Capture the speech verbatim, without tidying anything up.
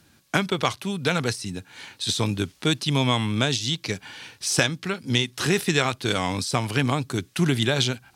un peu partout dans la Bastide. Ce sont de petits moments magiques, simples, mais très fédérateurs. On sent vraiment que tout le village